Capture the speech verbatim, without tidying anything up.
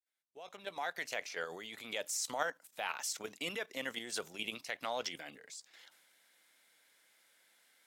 Welcome to Marketecture, where you can get smart, fast, with in-depth interviews of leading technology vendors.